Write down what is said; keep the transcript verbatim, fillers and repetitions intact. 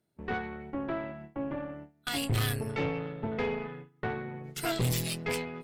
I am prolific.